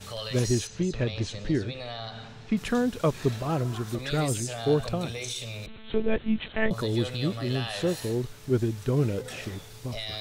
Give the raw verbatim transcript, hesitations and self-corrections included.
that his feet had disappeared, he turned up the bottoms of the trousers four times, so that each ankle was neatly encircled with a donut-shaped buffer.